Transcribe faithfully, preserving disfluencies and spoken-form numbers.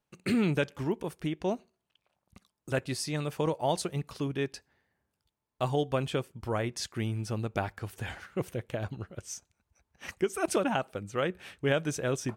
that group of people that you see on the photo also included a whole bunch of bright screens on the back of their of their cameras. Because that's what happens, right? We have this L C